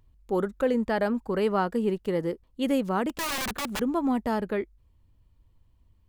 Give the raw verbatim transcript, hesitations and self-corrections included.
பொருட்களின் தரம் குறைவாக இருக்கிறது. இதை வாடிக்கையாளர்கள் விரும்ப மாட்டார்கள்.